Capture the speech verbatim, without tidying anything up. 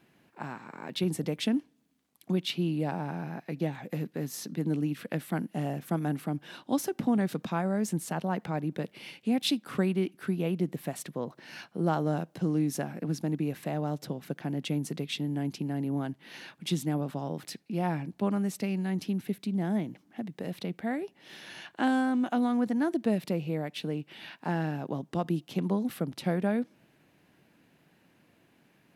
uh, Jane's Addiction, which he, uh, yeah, has been the lead front uh, frontman from. Also Porno for Pyros and Satellite Party, but he actually created created the festival, Lollapalooza. It was meant to be a farewell tour for kind of Jane's Addiction in nineteen ninety-one, which has now evolved. Yeah, born on this day in nineteen fifty-nine. Happy birthday, Perry. Um, along with another birthday here, actually. Uh, well, Bobby Kimball from Toto.